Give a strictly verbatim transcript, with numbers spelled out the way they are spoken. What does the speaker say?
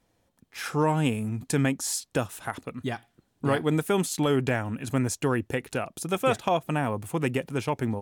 trying to make stuff happen. Yeah. Right? Yeah. When the film slowed down is when the story picked up. So the first yeah. half an hour before they get to the shopping mall,